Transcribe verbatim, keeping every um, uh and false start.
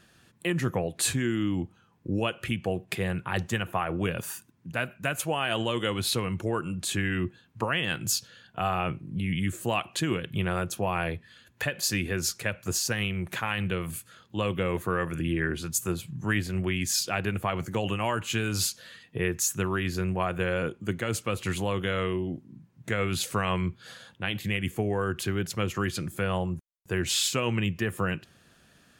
integral to what people can identify with. That that's why a logo is so important to brands. Uh, you you flock to it. You know, that's why Pepsi has kept the same kind of logo for over the years. It's the reason we identify with the golden arches. It's the reason why the the Ghostbusters logo goes from nineteen eighty-four to its most recent film. There's so many different